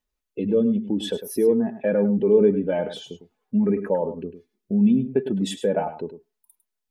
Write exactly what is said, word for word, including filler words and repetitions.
ed ogni pulsazione era un dolore diverso, un ricordo, un impeto disperato.